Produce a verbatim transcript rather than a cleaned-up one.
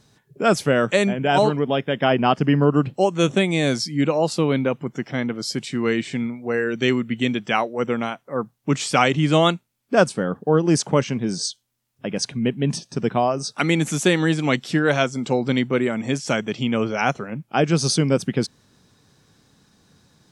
That's fair. And, and everyone would like that guy not to be murdered. Well, the thing is, you'd also end up with the kind of a situation where they would begin to doubt whether or not, or which side he's on. That's fair. Or at least question his, I guess, commitment to the cause. I mean, it's the same reason why Kira hasn't told anybody on his side that he knows Atherin. I just assume that's because